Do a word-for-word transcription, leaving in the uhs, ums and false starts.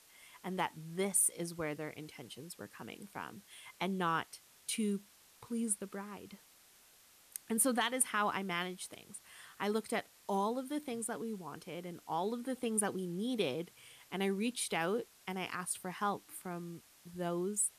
and that this is where their intentions were coming from and not to please the bride. And so that is how I manage things. I looked at all of the things that we wanted and all of the things that we needed, and I reached out and I asked for help from those